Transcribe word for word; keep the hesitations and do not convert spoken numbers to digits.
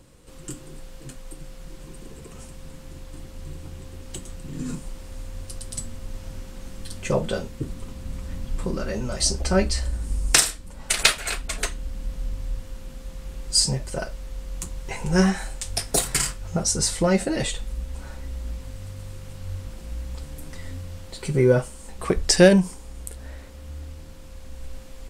Job done. Pull that in nice and tight. Snip that in there. And that's this fly finished. Just give you a quick turn.